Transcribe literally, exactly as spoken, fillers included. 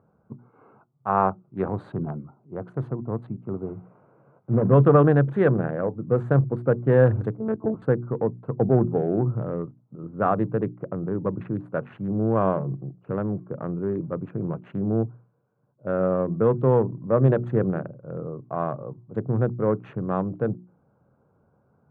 a jeho synem. Jak jste se u toho cítil vy? No, bylo to velmi nepříjemné. Jo? Byl jsem v podstatě, řekněme, kousek od obou dvou, zády tedy k Andreji Babišovi staršímu a čelem k Andreji Babišovi mladšímu. Bylo to velmi nepříjemné a řeknu hned proč. Mám ten